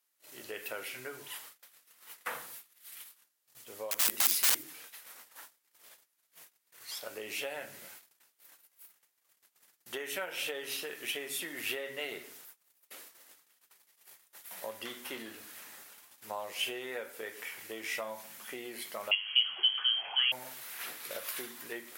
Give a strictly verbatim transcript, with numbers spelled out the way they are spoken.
i l'état genou devant les disciples. Ça les gêne. Déjà, Jésus gêné. On dit qu'il mangeait avec les gens pris dans la, la plus, les